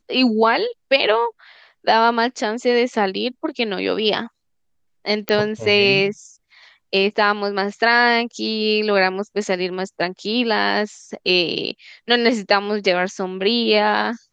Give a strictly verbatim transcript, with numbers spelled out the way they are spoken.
igual, pero daba más chance de salir porque no llovía. Ok. Entonces, eh, estábamos más tranqui, logramos pues salir más tranquilas, eh, no necesitamos llevar sombría.